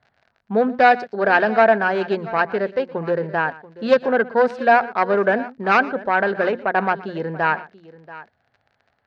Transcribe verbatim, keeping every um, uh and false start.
மும்தாஜ் ஒரு அலங்கார நாயகியின் பாத்திரத்தை கொண்டிருந்தார். இயக்குனர் கோஸ்லா அவருடன் நான்கு பாடல்களை படமாக்கி இருந்தார்.